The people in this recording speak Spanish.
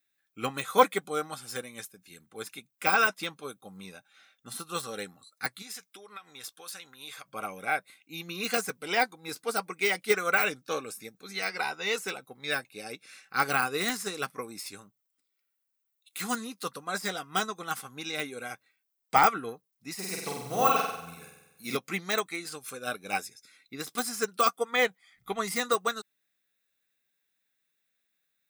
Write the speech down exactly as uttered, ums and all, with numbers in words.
Lo mejor que podemos hacer en este tiempo es que cada tiempo de comida nosotros oremos. Aquí se turnan mi esposa y mi hija para orar. Y mi hija se pelea con mi esposa porque ella quiere orar en todos los tiempos. Y agradece la comida que hay. Agradece la provisión. Qué bonito tomarse la mano con la familia y orar. Pablo dice que tomó la comida. Y lo primero que hizo fue dar gracias. Y después se sentó a comer. Como diciendo, bueno,